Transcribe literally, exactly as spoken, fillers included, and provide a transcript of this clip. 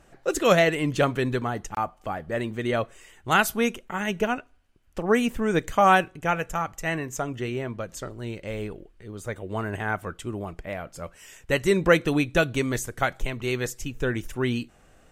Let's go ahead and jump into my top five betting video. Last week, I got three through the cut, got a top ten in Sung J M, but certainly a it was like a one and a half or two to one payout. So that didn't break the week. Doug Gim missed the cut. Cam Davis, T thirty-three.